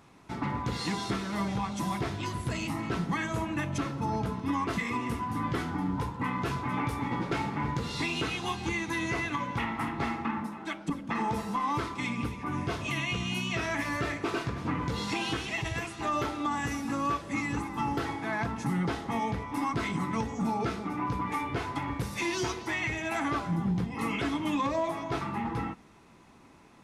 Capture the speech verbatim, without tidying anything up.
You better watch what you say around that triple monkey. He will give it up, the triple monkey. Yeah, yeah. He has no mind of his own, that triple monkey, you know. You better leave him alone.